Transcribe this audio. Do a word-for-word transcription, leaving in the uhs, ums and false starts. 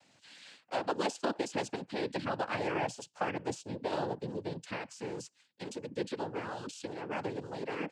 Uh, the Westlaw business prepared to how the I R S is part of this new bill will be moving taxes into the digital realm sooner rather than later.